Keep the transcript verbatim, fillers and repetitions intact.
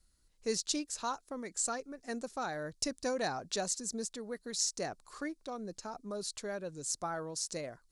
His cheeks hot from excitement and the fire, tiptoed out just as Mister Wicker's step creaked on the topmost tread of the spiral stair.